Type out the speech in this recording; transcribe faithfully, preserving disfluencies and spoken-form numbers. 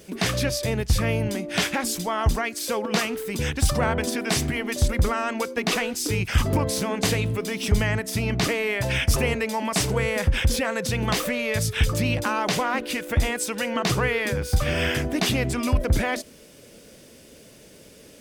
Just entertain me, that's why I write so lengthy, describing to the spiritually blind what they can't see. Books on tape for the humanity impaired, standing on my square, challenging my fears. D I Y kid for answering my prayers. They can't dilute the passion.